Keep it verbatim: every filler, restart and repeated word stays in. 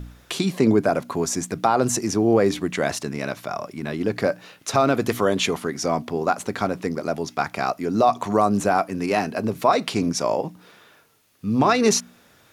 Key thing with that, of course, is the balance is always redressed in the N F L. You know, you look at turnover differential, for example, that's the kind of thing that levels back out. Your luck runs out in the end. And the Vikings are minus